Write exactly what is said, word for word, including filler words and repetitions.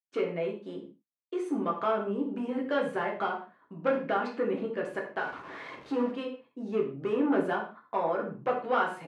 چنئی کی اس مقامی بیئر کا ذائقہ برداشت نہیں کر سکتا کیونکہ یہ بے مزہ اور بکواس ہے۔